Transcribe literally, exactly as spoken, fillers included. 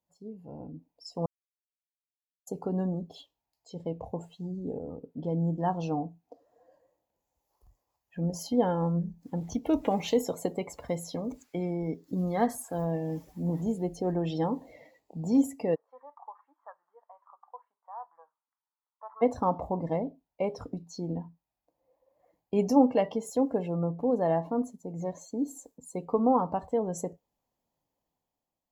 Active, heu, si on économique, tirer profit, heu, gagner de l'argent. Je me suis un un petit peu penchée sur cette expression et Ignace, heu, nous disent les théologiens, disent que tirer profit, ça veut dire être profitable, permettre un progrès, être utile. Et donc la question que je me pose à la fin de cet exercice, c'est comment à partir de cette